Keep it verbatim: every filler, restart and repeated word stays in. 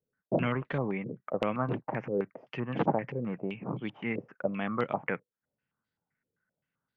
Norika Wien, a Roman Catholic student fraternity which is a member of the